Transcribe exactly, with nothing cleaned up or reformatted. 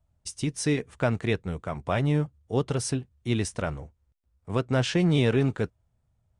инвестиции в конкретную компанию, отрасль или страну. В отношении рынка